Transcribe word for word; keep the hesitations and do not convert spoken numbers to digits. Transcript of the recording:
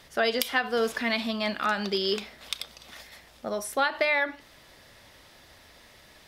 So I just have those kind of hanging on the little slot there.